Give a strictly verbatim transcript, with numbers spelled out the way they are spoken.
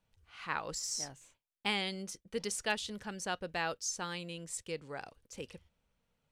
house. Yes. And the discussion comes up about signing Skid Row. Take